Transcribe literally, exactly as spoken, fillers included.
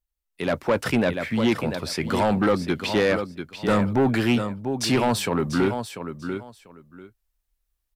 et la poitrine appuyée contre ces grands blocs de pierre d'un beau gris tirant sur le bleu,